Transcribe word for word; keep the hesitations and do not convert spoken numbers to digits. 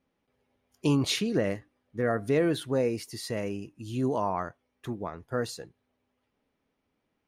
In Chile, there are various ways to say "you are" to one person.